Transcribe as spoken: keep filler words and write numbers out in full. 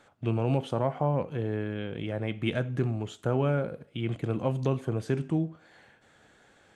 دوناروما بصراحة آه، يعني بيقدم مستوى يمكن الأفضل في مسيرته.